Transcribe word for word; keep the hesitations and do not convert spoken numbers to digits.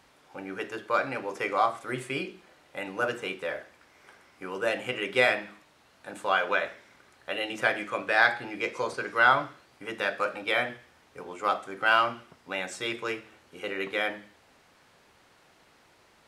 When you hit this button, it will take off three feet and levitate there. You will then hit it again and fly away. And anytime you come back and you get close to the ground, you hit that button again, it will drop to the ground, land safely, you hit it again,